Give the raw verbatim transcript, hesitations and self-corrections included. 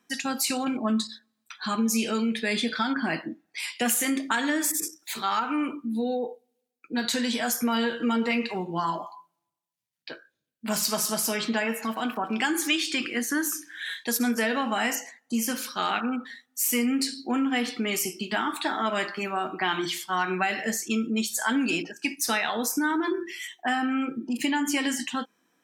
Situation und haben sie irgendwelche Krankheiten? Das sind alles Fragen, wo natürlich erstmal man denkt, oh wow, was, was, was soll ich denn da jetzt drauf antworten? Ganz wichtig ist es, dass man selber weiß, diese Fragen sind unrechtmäßig. Die darf der Arbeitgeber gar nicht fragen, weil es ihn nichts angeht. Es gibt zwei Ausnahmen. Ähm, die finanzielle Situation